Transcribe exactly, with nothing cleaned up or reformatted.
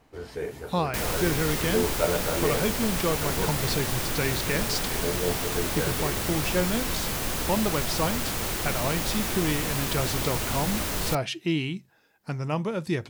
Hi, Bill here again. Well, I hope you enjoyed my conversation with today's guest. You can find full show notes on the website at itcareerenergizer dot com slash e and the number of the episode.